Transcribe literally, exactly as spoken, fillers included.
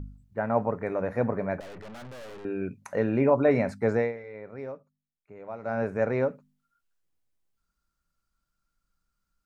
Ya no, porque lo dejé, porque me acabé quemando el, el League of Legends, que es de Riot, que Valorant es de Riot.